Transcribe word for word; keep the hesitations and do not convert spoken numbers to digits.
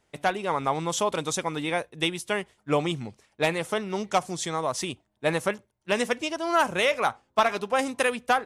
esta liga mandamos nosotros, entonces cuando llega David Stern, lo mismo. La N F L nunca ha funcionado así. La N F L, la N F L tiene que tener una regla para que tú puedas entrevistar